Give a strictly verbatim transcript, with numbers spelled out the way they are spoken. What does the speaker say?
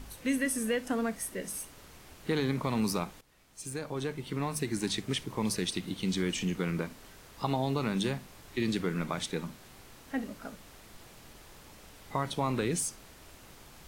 Biz de sizleri tanımak isteriz. Gelelim konumuza. Size Ocak iki bin on sekiz'de çıkmış bir konu seçtik ikinci ve üçüncü bölümde. Ama ondan önce birinci bölümle başlayalım. Hadi bakalım. Part bir'dayız.